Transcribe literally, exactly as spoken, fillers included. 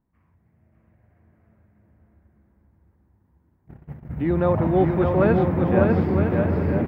Do you know what a wolf whistle is? Yes. Yes. Yes.